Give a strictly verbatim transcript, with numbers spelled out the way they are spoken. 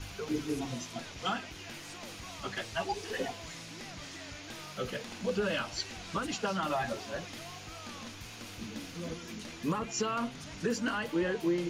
Don't leave me alone, right? Okay, now what do they ask? Okay, what do they ask? מה נשתנה הלילה הזה? Matzah. This night we we